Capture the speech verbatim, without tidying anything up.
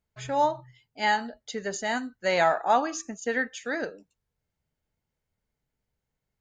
and to this end they are always considered true.